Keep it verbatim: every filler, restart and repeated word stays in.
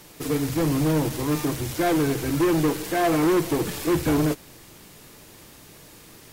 Organizamos no, con otros fiscales defendiendo cada voto. Esta es una